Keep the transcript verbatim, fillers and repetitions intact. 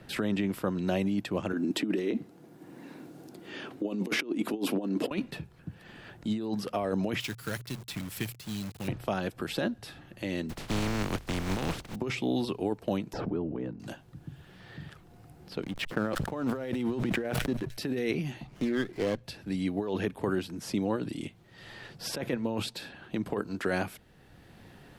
It's ranging from ninety to one hundred two day. One bushel equals one point. Yields are moisture corrected to fifteen point five percent, and team with the most bushels or points will win. So each corn variety will be drafted today here at the World Headquarters in Seymour, the second most important draft